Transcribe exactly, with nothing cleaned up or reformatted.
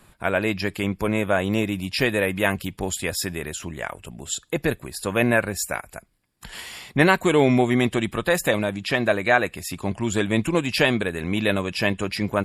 alla legge che imponeva ai neri di cedere ai bianchi i posti a sedere sugli autobus, e per questo venne arrestata. Ne nacquero un movimento di protesta e una vicenda legale che si concluse il ventuno dicembre del millenovecentocinquantasette